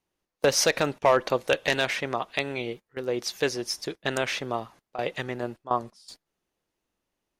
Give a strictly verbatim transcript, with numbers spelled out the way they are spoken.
The second part of the Enoshima Engi relates visits to Enoshima by eminent monks.